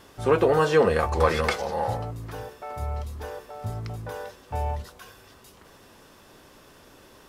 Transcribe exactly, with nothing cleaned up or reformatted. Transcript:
それと同じような役割なのか